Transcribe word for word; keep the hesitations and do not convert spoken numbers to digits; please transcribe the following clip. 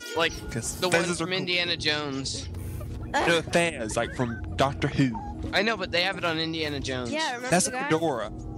Like the ones from cool. Indiana Jones. No, Fez, like from Doctor Who. I know, but they have it on Indiana Jones. Yeah, remember That's the guy? Fedora.